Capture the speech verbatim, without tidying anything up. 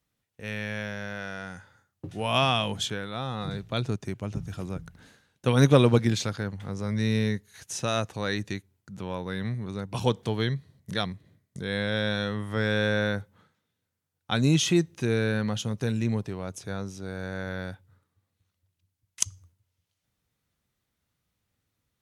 וואו, שאלה, הפלת אותי, הפלת אותי חזק. טוב, אני כבר לא בגיל שלכם, אז אני קצת ראיתי דברים, וזה פחות טובים, גם. ואני אישית, מה שנותן לי מוטיבציה, זה...